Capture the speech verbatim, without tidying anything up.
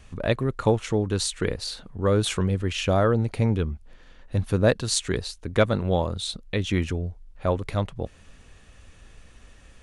Agricultural distress rose from every shire in the kingdom, and for that distress the government was, as usual, held accountable.